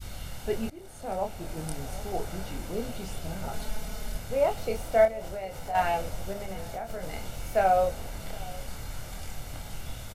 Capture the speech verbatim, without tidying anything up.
But you didn't start off with women in sport, did you? Where did you start? We actually started with um, women in government. So